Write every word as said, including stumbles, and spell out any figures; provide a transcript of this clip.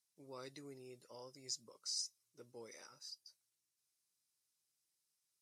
“Why do we need all these books?” the boy asked.